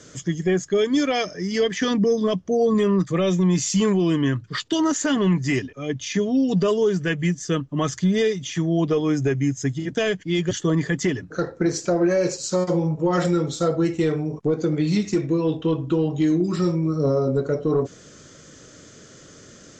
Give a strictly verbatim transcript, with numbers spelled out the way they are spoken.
китайского мира, и вообще он был наполнен разными символами. Что на самом деле? Чего удалось добиться Москве, чего удалось добиться Китаю, и что они хотели? Как представляется, самым важным событием в этом визите был тот долгий ужин, на котором